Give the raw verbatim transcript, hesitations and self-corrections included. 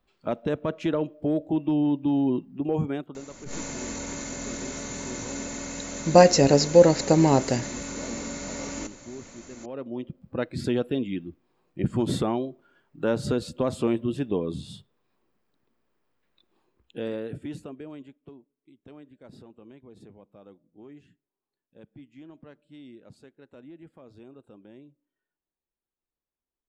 Até para tirar um pouco do, do, do movimento dentro da prefeitura. Батя, разбор автомата. Demora muito para que seja atendido, em função dessas situações dos idosos. É, fiz também uma, tem uma indicação também, que vai ser votada hoje, é, pedindo para que a Secretaria de Fazenda também